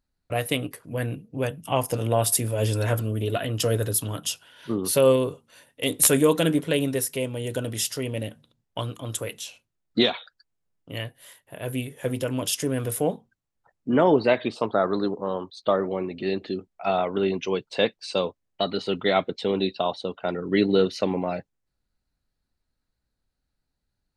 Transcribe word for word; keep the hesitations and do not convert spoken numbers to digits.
But I think when when after the last two versions, I haven't really like enjoyed it as much. Mm. So it, so you're going to be playing this game, or you're going to be streaming it on on Twitch? Yeah. Yeah. Have you have you done much streaming before? No, it's actually something I really um started wanting to get into. I uh, really enjoyed tech, so I thought this was a great opportunity to also kind of relive some of my